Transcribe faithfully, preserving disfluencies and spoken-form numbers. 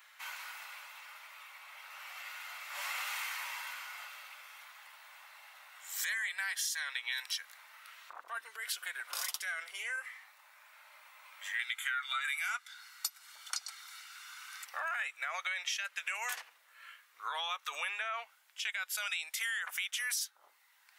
Very nice sounding engine. Parking brakes located right down here. Is your indicator lighting up? Alright, now I'll go ahead and shut the door, roll up the window, check out some of the interior features.